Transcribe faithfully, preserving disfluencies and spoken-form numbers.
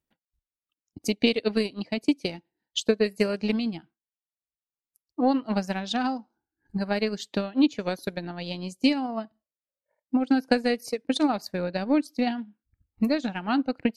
Теперь вы не хотите что-то сделать для меня?» Он возражал, говорил, что ничего особенного я не сделала. Можно сказать, пожелав своего удовольствия, даже роман покрутил